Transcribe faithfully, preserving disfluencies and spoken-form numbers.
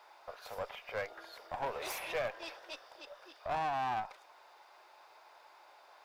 Not so much drinks. Holy shit! Ah!